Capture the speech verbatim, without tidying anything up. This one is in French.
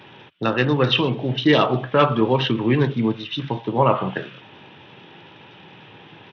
La rénovation est confiée à Octave de Rochebrune qui modifie fortement la fontaine.